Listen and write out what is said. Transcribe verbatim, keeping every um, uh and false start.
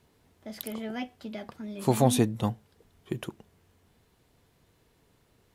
Parce que je vois que tu dois prendre les... Faut foncer dedans, c'est tout.